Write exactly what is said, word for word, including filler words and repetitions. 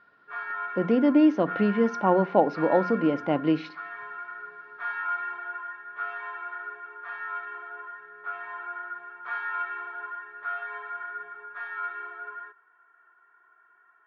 A database of previous power faults will also be established.